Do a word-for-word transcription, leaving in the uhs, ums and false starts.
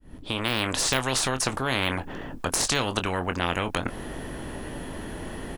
He named several sorts of grain, but still the door would not open.